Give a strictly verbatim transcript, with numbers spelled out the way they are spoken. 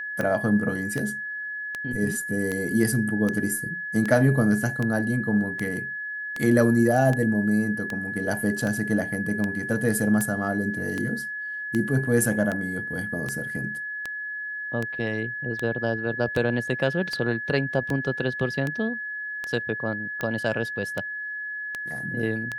trabajo en provincias, Ujú. este, y es un poco triste. En cambio, cuando estás con alguien como que en la unidad del momento, como que la fecha hace que la gente como que trate de ser más amable entre ellos, y pues puedes sacar amigos, puedes conocer gente. Ok, es verdad, es verdad, pero en este caso el, solo el treinta punto tres por ciento se fue con, con esa respuesta. Anda.